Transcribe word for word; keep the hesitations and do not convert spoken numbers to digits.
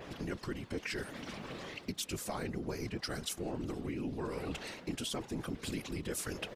a pretty picture. It's to find a way to transform the real world into something completely different.